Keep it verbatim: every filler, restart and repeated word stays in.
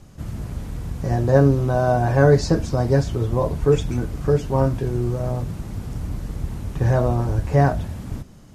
And then uh, Harry Simpson, I guess, was the first first one to uh, to have a cat.